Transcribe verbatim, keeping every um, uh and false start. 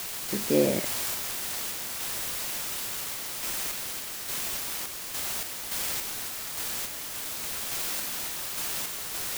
て、